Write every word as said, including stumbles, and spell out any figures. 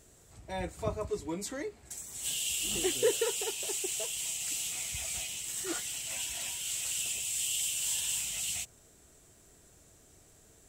and fuck up his windscreen?